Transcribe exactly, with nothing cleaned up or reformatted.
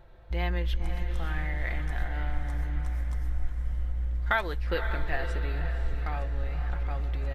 damage multiplier and um, probably clip capacity. Probably, I'll probably do that.